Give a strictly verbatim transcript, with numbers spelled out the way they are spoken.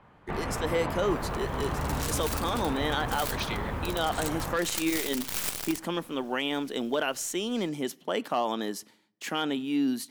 It's the head coach. It, it's, it's O'Connell, man. I, I, first year. You know, his first year, and he's coming from the Rams, and what I've seen in his play calling is trying to use